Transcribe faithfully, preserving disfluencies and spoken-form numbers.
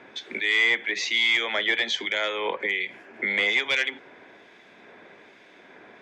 depresivo mayor en su grado eh, medio para el